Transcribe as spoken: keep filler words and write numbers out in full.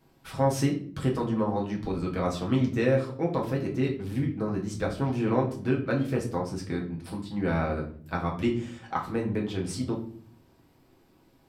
français prétendument rendus pour des opérations militaires ont en fait été vus dans des dispersions violentes de manifestants. C'est ce que continue à, à rappeler Ahmed Benjamsi, dont